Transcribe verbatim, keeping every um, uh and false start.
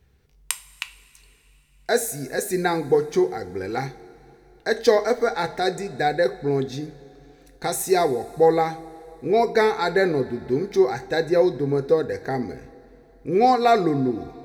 Esi Esinam gbɔ tso agble la, etsɔ eƒe atadi da ɖe kplɔ dzi. Kasia wòkpɔ la, ŋɔ gã aɖe nɔ dodom tso atadiawo dometɔ ɖeka me. Ŋɔ la lolo.